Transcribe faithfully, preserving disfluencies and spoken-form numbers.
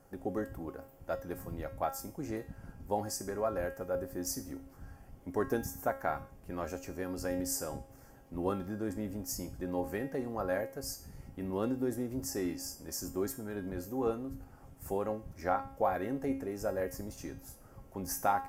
de cobertura da telefonia quatro cinco G vão receber o alerta da Defesa Civil. Importante destacar que nós já tivemos a emissão no ano de dois mil e vinte e cinco de noventa e um alertas e no ano de dois mil e vinte e seis, nesses dois primeiros meses do ano, foram já quarenta e três alertas emitidos, com destaque